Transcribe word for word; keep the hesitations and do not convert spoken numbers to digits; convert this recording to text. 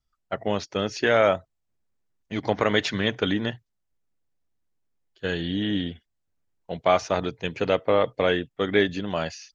a constância e o comprometimento ali, né? Que aí, com o passar do tempo, já dá pra pra ir progredindo mais.